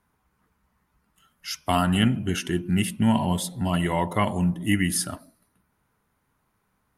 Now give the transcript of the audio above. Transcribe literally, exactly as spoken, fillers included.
Spanien besteht nicht nur aus Mallorca und Ibiza.